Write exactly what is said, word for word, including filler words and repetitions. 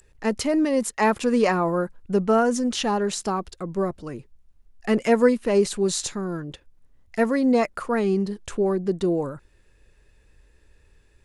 At ten minutes after the hour, the buzz and chatter stopped abruptly, and every face was turned, every neck craned toward the door.